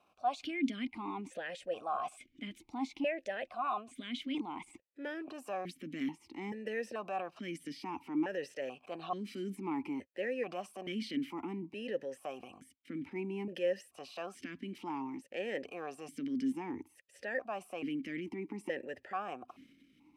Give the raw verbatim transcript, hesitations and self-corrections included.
plushcare.com slash weight loss. That's plushcare.com slash weight loss. Mom deserves the best, and there's no better place to shop for Mother's Day than Whole Foods Market. They're your destination for unbeatable savings, from premium gifts to show-stopping flowers and irresistible desserts. Start by saving thirty-three percent with Prime